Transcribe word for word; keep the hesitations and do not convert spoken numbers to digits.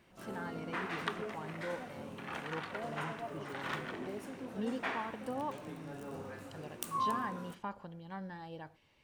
Nazionale residente quando eh, ero molto più giovane. Mi ricordo, allora, già anni fa, quando mia nonna era